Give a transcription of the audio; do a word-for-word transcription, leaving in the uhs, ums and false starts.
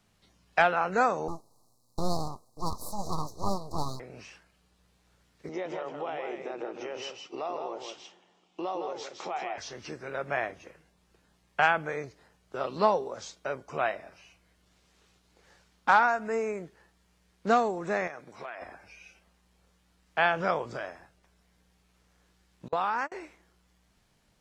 And I know to get her way that are just lowest, lowest class that you can imagine. I mean, the lowest of class. I mean, no damn class. I know that. Why?